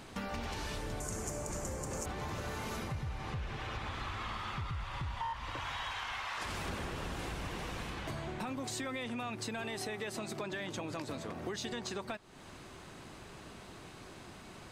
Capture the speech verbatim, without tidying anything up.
한국 수영의 희망 지난해 세계 선수권자인 정우성 선수 올 시즌 지독한